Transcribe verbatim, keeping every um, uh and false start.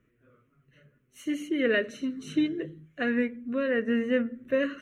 Si, si, elle a chin-chin avec moi la deuxième paire.